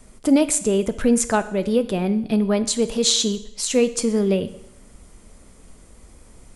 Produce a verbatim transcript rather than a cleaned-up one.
The next day the prince got ready again and went with his sheep straight to the lake.